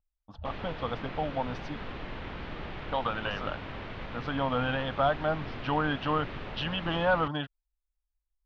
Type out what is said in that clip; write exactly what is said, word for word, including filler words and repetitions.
C'est parfait, tu vas rester pauvre, mon esti. Ils ont donné l'impact. C'est ça, ils ont donné l'impact, man. Joey, Joey, Jimmy Briand va venir